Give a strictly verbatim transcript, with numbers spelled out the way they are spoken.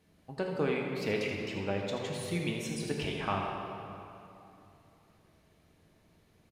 我根據社團條例作出書面申述的期限